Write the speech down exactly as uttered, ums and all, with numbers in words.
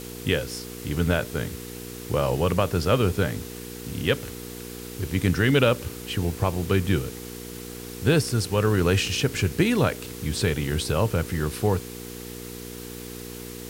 Yes, even that thing. Well, what about this other thing? Yep. If you can dream it up, she will probably do it. This is what a relationship should be like, you say to yourself after your fourth